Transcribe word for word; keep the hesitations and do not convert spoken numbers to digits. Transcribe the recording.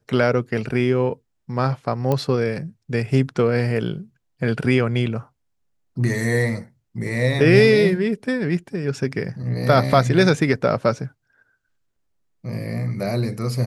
Claro que el río más famoso de, de Egipto es el, el río Nilo. Bien, bien, bien, Sí, bien. ¿viste? ¿Viste? Yo sé que estaba Bien, fácil, esa bien. sí que estaba fácil. Bien, dale, entonces.